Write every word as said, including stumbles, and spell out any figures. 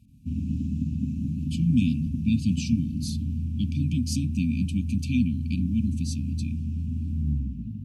Two men, both insurers, were pumping something into a container in a water facility.